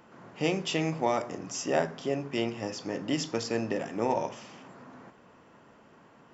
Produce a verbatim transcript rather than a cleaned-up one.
Heng Cheng Hwa and Seah Kian Peng has Met This Person that I know of